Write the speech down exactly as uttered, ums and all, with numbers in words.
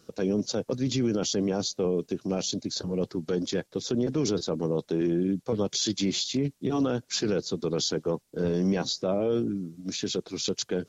latające odwiedziły nasze miasto. Tych maszyn, tych samolotów będzie, to są nieduże samoloty, ponad trzydzieści i one przylecą do naszego miasta. Myślę, że troszeczkę